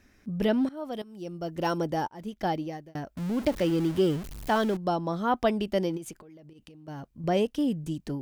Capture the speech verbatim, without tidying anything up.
ಬ್ರಹ್ಮಾವರಂ ಎಂಬ ಗ್ರಾಮದ ಅಧಿಕಾರಿಯಾದ ಬೂಟಕಯ್ಯನಿಗೆ ತಾನೊಬ್ಬ ಮಹಾಪಂಡಿತನೆನಿಸಿಕೊಳ್ಳಬೇಕೆಂಬ ಬಯಕೆ ಇದ್ದೀತು.